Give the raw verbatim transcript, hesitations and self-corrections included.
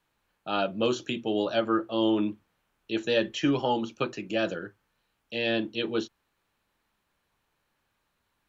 uh, most people will ever own if they had two homes put together. And it was